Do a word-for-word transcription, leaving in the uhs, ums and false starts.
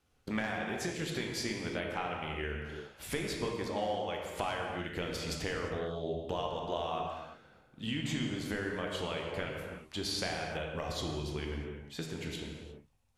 Matt, it's interesting seeing the dichotomy here. Facebook is all like, fire Gutekunst, he's terrible, blah, blah, blah. YouTube is very much like kind of just sad that Russell was leaving. It's just interesting.